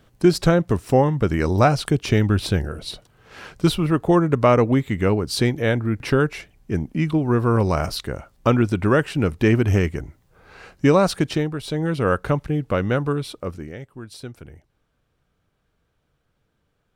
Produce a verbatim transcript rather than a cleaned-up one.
this time performed by the Alaska Chamber Singers. This was recorded about a week ago at Saint Andrew Church in Eagle River, Alaska, under the direction of David Hagen. The Alaska Chamber Singers are accompanied by members of the Anchorage Symphony.